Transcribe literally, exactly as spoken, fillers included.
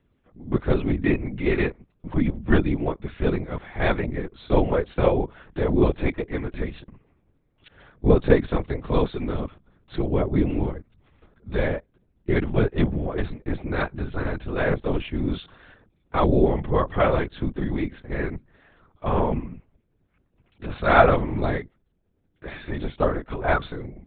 because we didn't get it, we really want the feeling of having it, so much so that we'll take an imitation. We'll take something close enough to what we want that it, it, it's, it's not designed to last. Those shoes, I wore them for probably like two, three weeks, and um, the side of them, like, they just started collapsing